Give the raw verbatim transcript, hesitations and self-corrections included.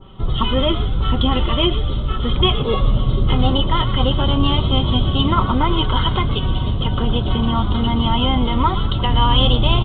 はずです。柿はるかです。そしてアメリカカリフォルニア州出身の同じくはたち、着実に大人に歩んでます北川ゆりです。